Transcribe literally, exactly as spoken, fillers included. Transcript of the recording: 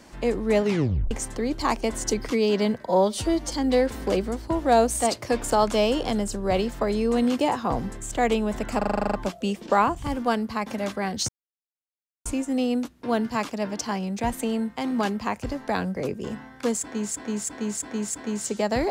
It really takes three packets to create an ultra tender, flavorful roast that cooks all day and is ready for you when you get home. Starting with a cup of beef broth, add one packet of ranch seasoning, one packet of Italian dressing, and one packet of brown gravy. Whisk these, these, these, these, these together